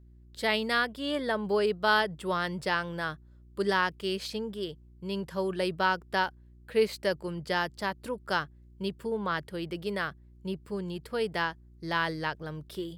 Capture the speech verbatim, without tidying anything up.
ꯆꯥꯏꯅꯥꯒꯤ ꯂꯝꯕꯣꯏꯕ ꯖꯨꯋꯥꯟꯖꯥꯡꯅ ꯄꯨꯂꯥꯀꯦꯁꯤꯟꯒꯤ ꯅꯤꯡꯊꯧ ꯂꯩꯕꯥꯛꯇ ꯈ꯭ꯔꯤꯁꯇ ꯀꯨꯝꯖꯥ ꯆꯥꯇ꯭ꯔꯨꯛꯀ ꯅꯤꯐꯨꯃꯥꯊꯣꯢꯗꯒꯤꯅ ꯅꯤꯐꯨꯅꯤꯊꯣꯢꯗ ꯂꯥꯟ ꯂꯥꯛꯂꯝꯈꯤ꯫